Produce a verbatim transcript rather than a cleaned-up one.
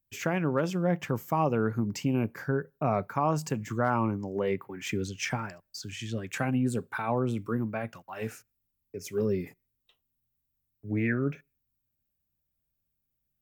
is trying to resurrect her father, whom Tina cur- uh, caused to drown in the lake when she was a child. So she's like trying to use her powers to bring him back to life. It's really weird.